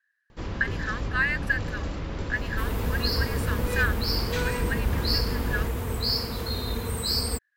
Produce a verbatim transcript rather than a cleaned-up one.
आनी हांव गायक जातलों आनी हांव बरीं बरीं सॉंग्सां बरीं बरीं म्युजीक दितलों.